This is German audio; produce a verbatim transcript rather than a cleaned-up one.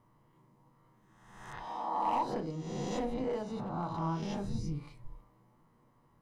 Außerdem beschäftigte er sich mit mathematischer Physik.